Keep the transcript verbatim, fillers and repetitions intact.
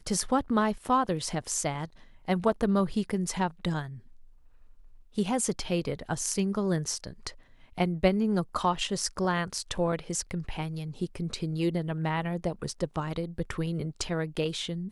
'Tis what my fathers have said, and what the Mohicans have done." He hesitated a single instant, and bending a cautious glance toward his companion, he continued in a manner that was divided between interrogation